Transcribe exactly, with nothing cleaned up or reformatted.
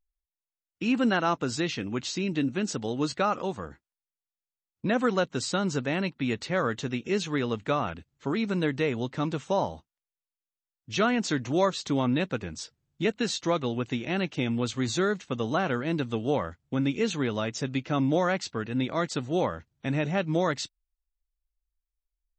Even that opposition which seemed invincible was got over. Never let the sons of Anak be a terror to the Israel of God, for even their day will come to fall. Giants are dwarfs to omnipotence, yet this struggle with the Anakim was reserved for the latter end of the war, when the Israelites had become more expert in the arts of war, and had had more experience.